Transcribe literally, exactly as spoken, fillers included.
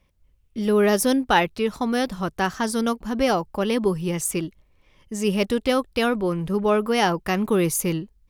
ল'ৰাজন পাৰ্টিৰ সময়ত হতাশাজনকভাৱে অকলে বহি আছিল যিহেতু তেওঁক তেওঁৰ বন্ধুবৰ্গই আওকাণ কৰিছিল।